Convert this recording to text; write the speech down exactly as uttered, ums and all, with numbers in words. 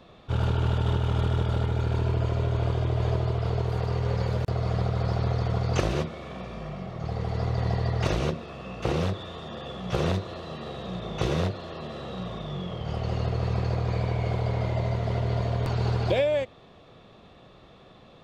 Dick!